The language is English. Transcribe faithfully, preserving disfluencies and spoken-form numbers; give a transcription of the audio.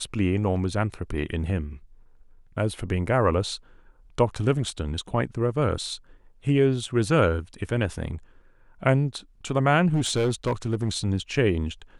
spleen or misanthropy in him. As for being garrulous, Doctor Livingstone is quite the reverse. He is reserved, if anything, and to the man who says Doctor Livingstone is changed,